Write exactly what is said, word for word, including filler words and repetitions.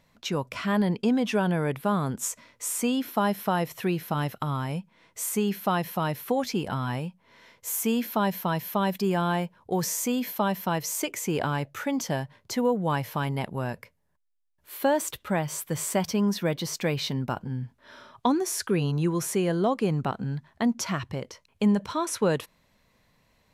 Your Canon ImageRunner Advance C five five three five I, C five five four zero I, C five five five D I or C five five six E I printer to a Wi-Fi network. First, press the Settings Registration button. On the screen, you will see a Login button and tap it. In the password